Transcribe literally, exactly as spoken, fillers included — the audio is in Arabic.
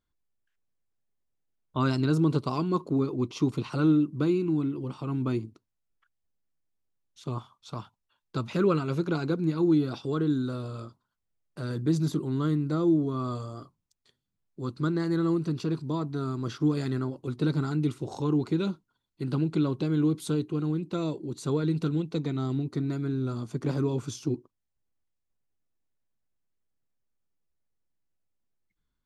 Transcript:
اه يعني لازم تتعمق و... وتشوف الحلال باين وال... والحرام باين. صح صح. طب حلو، انا على فكره عجبني قوي حوار ال... آه، البيزنس الاونلاين ده و... واتمنى يعني ان انا وانت نشارك بعض مشروع. يعني انا قلت لك انا عندي الفخار وكده، انت ممكن لو تعمل ويب سايت وانا وانت وتسوق لي انت المنتج، انا ممكن نعمل فكره حلوه قوي في السوق.